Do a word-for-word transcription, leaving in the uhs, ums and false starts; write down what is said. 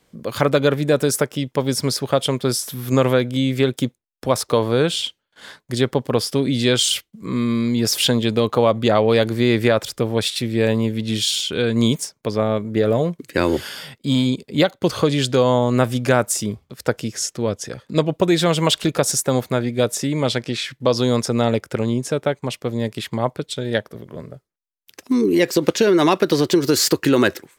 Hardagarvida to jest taki, powiedzmy słuchaczom, to jest w Norwegii wielki płaskowyż, gdzie po prostu idziesz, jest wszędzie dookoła biało, jak wieje wiatr, to właściwie nie widzisz nic poza bielą. Biało. I jak podchodzisz do nawigacji w takich sytuacjach? No bo podejrzewam, że masz kilka systemów nawigacji, masz jakieś bazujące na elektronice, tak? Masz pewnie jakieś mapy, czy jak to wygląda? Jak zobaczyłem na mapę, to zobaczyłem, że to jest sto kilometrów.